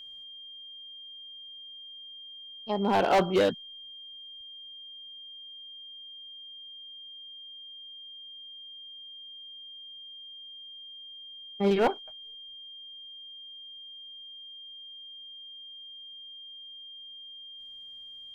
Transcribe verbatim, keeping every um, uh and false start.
يا نهار ابيض. ايوه.